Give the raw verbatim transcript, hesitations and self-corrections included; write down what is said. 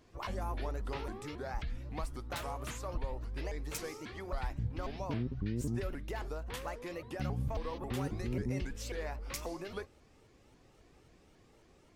Why y'all wanna go and do that? Must've thought I was solo. The name just ain't that you and I no more. Still together, like in a ghetto photo with one nigga in the chair holding liquor.